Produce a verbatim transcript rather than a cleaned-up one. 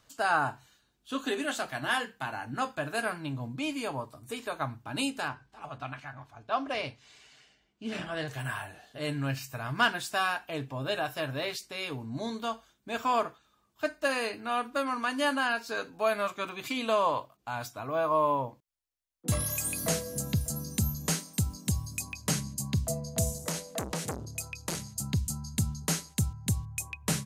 suscribiros al canal para no perderos ningún vídeo, botoncito, campanita, todos los botones que hagan falta, hombre. Y lema del canal, en nuestra mano está el poder hacer de este un mundo mejor. Gente, nos vemos mañana, sed buenos que os vigilo. Hasta luego.